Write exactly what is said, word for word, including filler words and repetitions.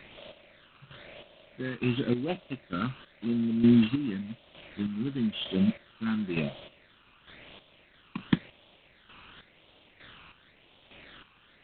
There is a replica in the museum in Livingston, Zambia.